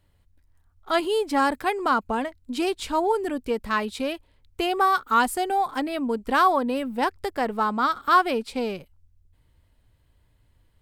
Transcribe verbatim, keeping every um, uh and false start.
અહીં ઝારખંડમાં પણ જે છઉ નૃત્ય થાય છે તેમાં આસનો અને મુદ્રાઓને વ્યક્ત કરવામાં આવે છે.